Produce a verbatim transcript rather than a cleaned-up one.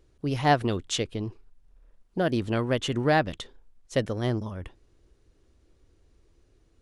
"We have no chicken, not even a wretched rabbit," said the landlord.